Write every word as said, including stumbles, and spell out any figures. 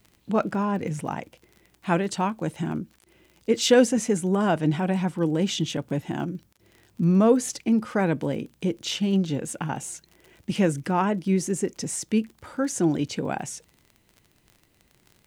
what God is like, how to talk with him. It shows us his love and how to have relationship with him. Most incredibly, it changes us because God uses it to speak personally to us.